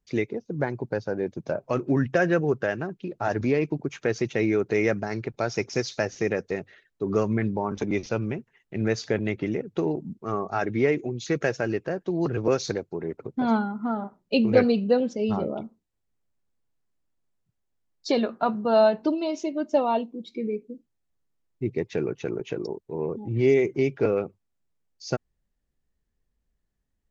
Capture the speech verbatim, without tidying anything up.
लेके फिर बैंक को पैसा दे देता है। और उल्टा जब होता है ना कि आरबीआई को कुछ पैसे चाहिए होते हैं या बैंक के पास एक्सेस पैसे रहते हैं तो गवर्नमेंट बॉन्ड्स ये सब में इन्वेस्ट करने के लिए, तो आरबीआई उनसे पैसा लेता है, तो वो रिवर्स रेपो रेट होता है। हाँ हाँ, एकदम रेप एकदम सही हाँ तो जवाब। चलो अब अ, तुम मेरे से कुछ सवाल पूछ के देखो। ठीक है, चलो चलो चलो। तो हाँ। ये एक